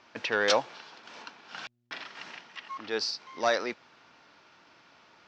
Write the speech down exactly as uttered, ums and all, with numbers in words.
material and just lightly